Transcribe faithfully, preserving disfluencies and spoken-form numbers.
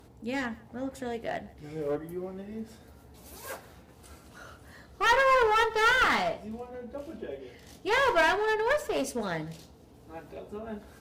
Yeah, that looks really good. Can I order you one of these? Why do I want that? You want a double jacket. Yeah, but I want a North Face one. Not that one.